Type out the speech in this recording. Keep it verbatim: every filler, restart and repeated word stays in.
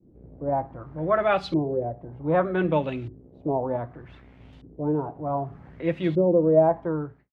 reactor. Well, what about small reactors? We haven't been building small reactors. Why not? Well, if you build a reactor